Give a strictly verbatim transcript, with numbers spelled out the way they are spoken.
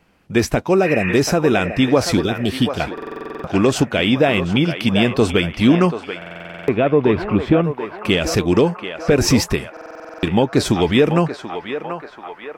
Destacó la grandeza de la antigua ciudad mexica. Calculó su caída en mil quinientos veintiuno, legado de exclusión que aseguró persiste. Afirmó que su gobierno